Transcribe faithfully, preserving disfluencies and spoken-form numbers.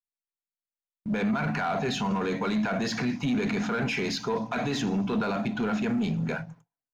Ben marcate sono le qualità descrittive che Francesco ha desunto dalla pittura fiamminga.